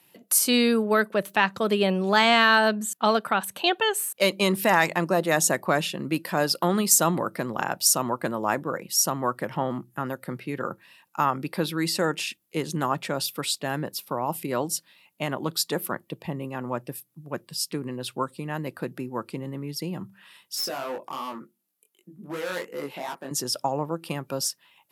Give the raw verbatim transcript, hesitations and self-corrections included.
to work with faculty in labs all across campus? In, in fact, I'm glad you asked that question because only some work in labs, some work in the library, some work at home on their computer. Um, because research is not just for STEM, it's for all fields, and it looks different depending on what the what the student is working on. They could be working in a museum. So um, where it happens is all over campus,